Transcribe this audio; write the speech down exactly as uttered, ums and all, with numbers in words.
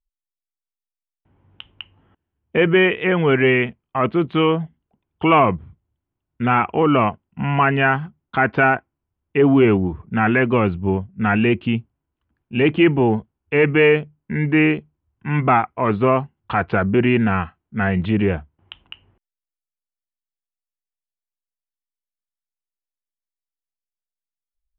ebe e nwere ọtụtụ klọb na ụlọ mmanya kacha ewu ewu na Lagos bụ na Lekki. Lekki bụ ebe ndị mba ọzọ kacha biri na Naịjirịa.